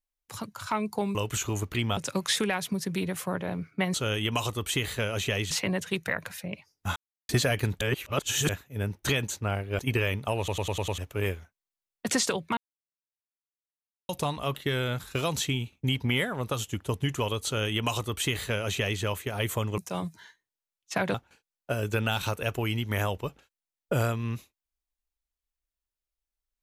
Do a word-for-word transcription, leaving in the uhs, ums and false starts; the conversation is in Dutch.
gang komt. Lopen schroeven, prima. Dat ook soela's moeten bieden voor de mensen. Dus, uh, je mag het op zich uh, als jij... in het Repair Café. Ah, het is eigenlijk een beetje wat in een trend naar uh, iedereen alles als repareren. Het is de opmaak. Dan ook je garantie niet meer? Want dat is natuurlijk tot nu toe altijd... Uh, je mag het op zich uh, als jij zelf je iPhone... wil. Dan zou dat... Uh, daarna gaat Apple je niet meer helpen. Um,